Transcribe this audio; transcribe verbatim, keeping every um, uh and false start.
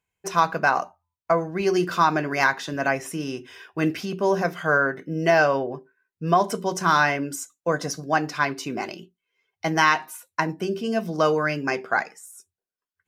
talk about a really common reaction that I see when people have heard no multiple times or just one time too many. And that's, I'm thinking of lowering my price.